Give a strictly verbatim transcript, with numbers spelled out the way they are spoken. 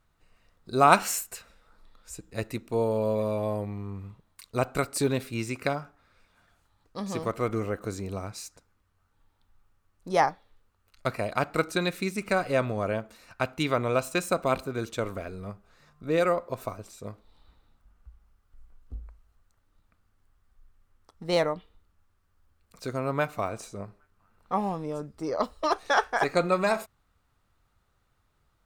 Lust è tipo um, l'attrazione fisica, uh-huh. Si può tradurre così, lust? Yeah. Ok, attrazione fisica e amore attivano la stessa parte del cervello, vero o falso? Vero. Secondo me è falso. Oh mio Dio. Secondo me